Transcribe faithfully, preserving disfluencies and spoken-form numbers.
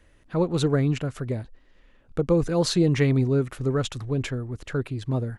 How it was arranged, I forget, but both Elsie and Jamie lived for the rest of the winter with Turkey's mother.